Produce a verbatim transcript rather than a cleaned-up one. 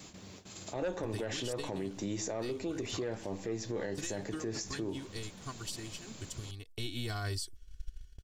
Other congressional committees are looking to hear from Facebook executives too. A conversation between A E I's